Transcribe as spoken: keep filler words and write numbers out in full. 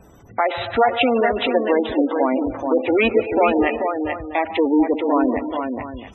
by stretching them to the breaking point with redeployment after redeployment.